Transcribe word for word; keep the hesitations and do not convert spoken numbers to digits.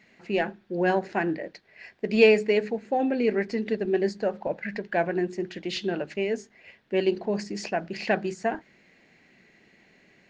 well funded. The D A has therefore formally written to the Minister of Cooperative Governance and Traditional Affairs, Velinkosi Hlabisa,